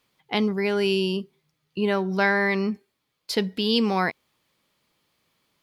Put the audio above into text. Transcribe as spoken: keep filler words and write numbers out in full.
and really, you know, learn to be more